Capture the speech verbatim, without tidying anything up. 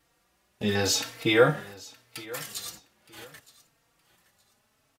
is here. Is here. Here.